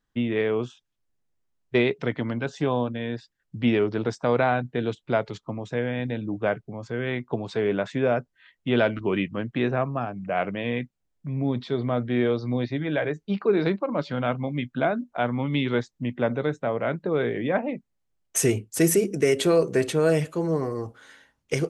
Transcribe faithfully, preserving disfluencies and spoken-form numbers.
videos de recomendaciones, videos del restaurante, los platos cómo se ven, el lugar cómo se ve, cómo se ve la ciudad, y el algoritmo empieza a mandarme muchos más videos muy similares y con esa información armo mi plan, armo mi, res- mi plan de restaurante o de viaje. Sí, sí, sí. De hecho, de hecho es como, es,